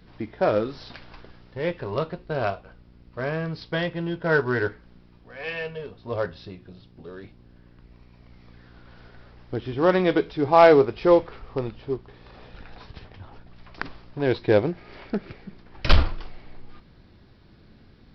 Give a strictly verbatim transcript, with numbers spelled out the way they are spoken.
because take a look at that. Brand spanking new carburetor. Brand new. It's a little hard to see because it's blurry. But she's running a bit too high with the choke. When the choke. And there's Kevin.